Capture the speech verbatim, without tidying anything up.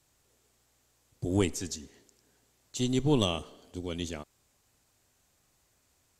不为自己。进一步呢，如果你想